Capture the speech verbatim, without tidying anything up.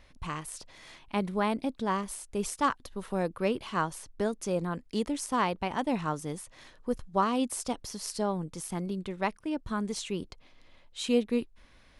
passed, and when at last they stopped before a great house built in on either side by other houses, with wide steps of stone descending directly upon the street, she agreed.